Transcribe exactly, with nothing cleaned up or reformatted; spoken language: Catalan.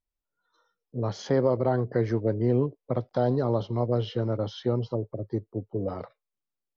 La seva branca juvenil pertany a les noves generacions del Partit Popular.